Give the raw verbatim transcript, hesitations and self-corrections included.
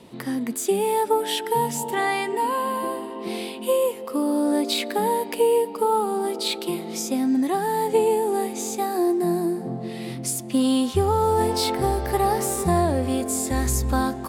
Как девушка стройна, иголочка к иголочке, всем нравилась она. С пиелочка красавица спокойна.